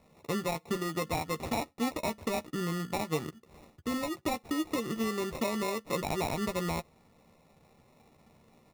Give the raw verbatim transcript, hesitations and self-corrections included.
Unser Kollege David Hörbuch erklärt Ihnen, warum. Den Link dazu finden Sie in den Shownotes und alle anderen Nachrichten.